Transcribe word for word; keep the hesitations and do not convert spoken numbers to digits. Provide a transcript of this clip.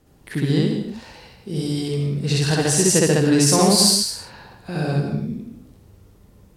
Et, et j'ai traversé cette adolescence euh,